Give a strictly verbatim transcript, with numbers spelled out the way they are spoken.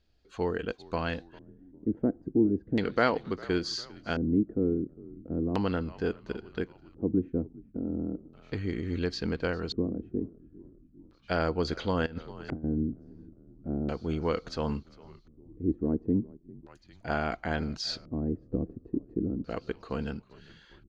for it, let's buy it. In fact, all this came about because uh, Nico uh, Lamanand, the, the, the publisher uh, who, who lives in Madeira as well, actually, uh, was a client, and uh, we worked on his writing, uh, and I started to, to learn about Bitcoin, and